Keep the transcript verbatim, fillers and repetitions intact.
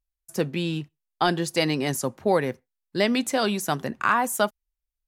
to be understanding and supportive. Let me tell you something. I suffer